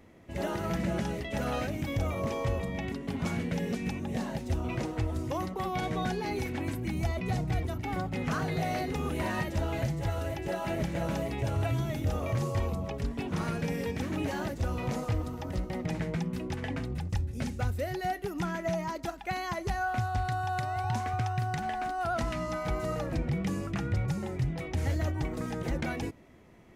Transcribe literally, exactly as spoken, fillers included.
Gbogbo ọmọ lẹ́yìn Kristi ẹ jẹ́ ká jọ kọ́. Hallelujah, joy, joy, joy, joy, joy, oh. Hallelujah, joy. Ìbàfẹ́ l'Èdùmàrè àjọkẹ́ ayé o.